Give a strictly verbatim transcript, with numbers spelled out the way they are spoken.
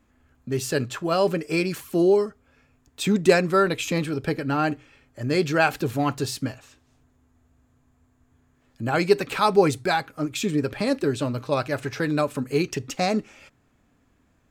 They send twelve and eighty-four to Denver in exchange with a pick at nine, and they draft Devonta Smith. And now you get the Cowboys back, excuse me, the Panthers on the clock after trading out from eight to ten.